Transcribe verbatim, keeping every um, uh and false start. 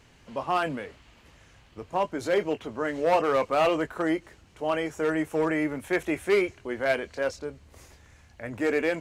behind me. The pump is able to bring water up out of the creek twenty, thirty, forty, even fifty feet, we've had it tested, and get it in